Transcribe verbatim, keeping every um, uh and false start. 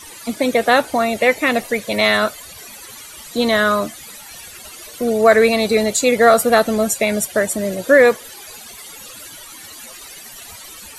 I think at that point, they're kind of freaking out. You know, what are we going to do in the Cheetah Girls without the most famous person in the group?